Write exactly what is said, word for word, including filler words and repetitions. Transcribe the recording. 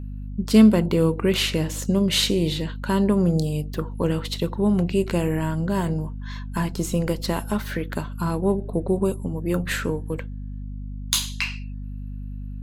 Jemba Deogratius n'omushaija kandi omunyeeto orahukire kuba omugiiga-rurangaanwa aha kizinga kya Africa ahabw'obukugu bwe omu by'obushuuburo.